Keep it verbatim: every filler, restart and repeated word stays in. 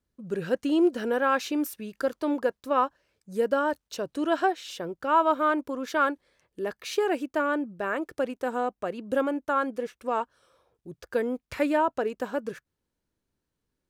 बृहतीं धनराशिं स्वीकर्तुं गत्वा यदा चतुरः शङ्कावहान् पुरुषान् लक्ष्यरहितान् ब्याङ्क् परितः परिभ्रमन्तान् दृष्ट्वा उत्कण्ठया परितः दृष्टुम्।